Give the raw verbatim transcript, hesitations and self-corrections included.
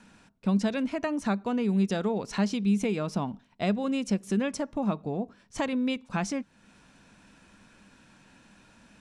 경찰은 해당 사건의 용의자로 사십이 세 여성 에보니 잭슨을 체포하고 살인 및 과실